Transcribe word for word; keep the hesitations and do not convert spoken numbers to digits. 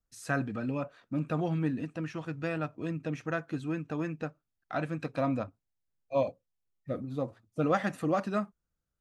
السلبي بقى، اللي هو ما انت مهمل، انت مش واخد بالك، وانت مش مركز، وانت وانت عارف انت الكلام ده. اه، لا بالظبط. فالواحد في الوقت ده